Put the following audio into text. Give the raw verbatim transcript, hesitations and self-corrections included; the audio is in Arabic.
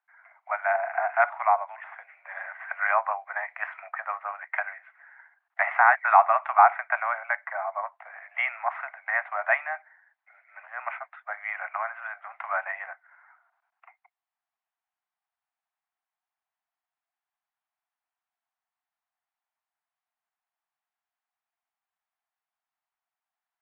ولا ادخل على طول في في الرياضه وبناء الجسم وكده وازود الكالوريز، بحيث عايز العضلات تبقى عارف انت اللي هو يقول لك عضلات لين ماسل اللي هي تبقى باينه من غير ما الشنطه تبقى كبيره، اللي هو نسبه الدهون تبقى قليله.